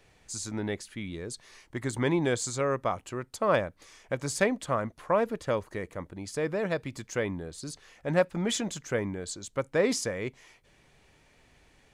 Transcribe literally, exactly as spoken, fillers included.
in the next few years because many nurses are about to retire. At the same time, private healthcare companies say they're happy to train nurses and have permission to train nurses, but they say